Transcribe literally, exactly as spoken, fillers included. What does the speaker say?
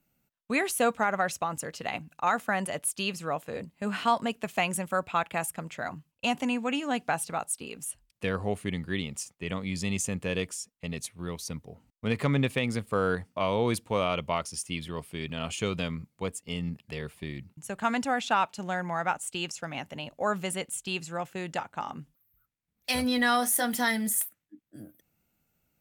We are so proud of our sponsor today, our friends at Steve's Real Food, who help make the Fangs and Fur podcast come true. Anthony, what do you like best about Steve's? Their whole food ingredients. They don't use any synthetics, and it's real simple. When they come into Fangs and Fur, I'll always pull out a box of Steve's Real Food, and I'll show them what's in their food. So come into our shop to learn more about Steve's from Anthony, or visit steves real food dot com. And, you know, sometimes